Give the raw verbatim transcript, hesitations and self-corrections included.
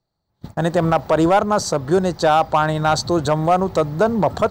અને તેમના પરિવારના સભ્યોને ચા પાણી નાસ્તો જમવાનું તદ્દન મફત